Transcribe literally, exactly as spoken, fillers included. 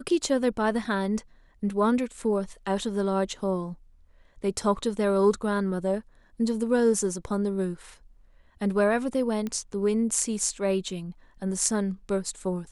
took each other by the hand and wandered forth out of the large hall. They talked of their old grandmother and of the roses upon the roof, and wherever they went the wind ceased raging and the sun burst forth.